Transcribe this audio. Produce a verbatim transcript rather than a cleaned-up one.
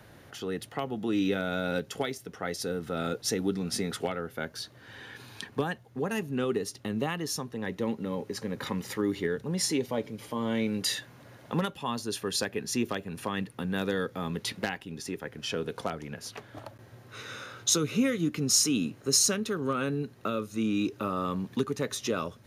Actually, it's probably uh, twice the price of, uh, say, Woodland Scenics Water Effects. But what I've noticed, and that is something I don't know is going to come through here. Let me see if I can find... I'm going to pause this for a second and see if I can find another um, backing to see if I can show the cloudiness. So here you can see the center run of the um, Liquitex gel